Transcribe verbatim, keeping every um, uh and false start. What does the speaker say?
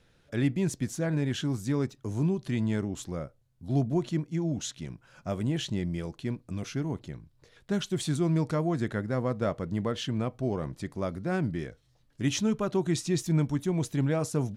Лебин специально решил сделать внутреннее русло глубоким и узким, а внешнее мелким, но широким. Так что в сезон мелководья, когда вода под небольшим напором текла к дамбе, речной поток естественным путем устремлялся в